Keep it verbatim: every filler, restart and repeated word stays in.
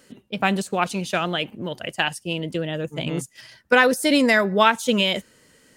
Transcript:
if I'm just watching a show, I'm like multitasking and doing other things. Mm-hmm. But I was sitting there watching it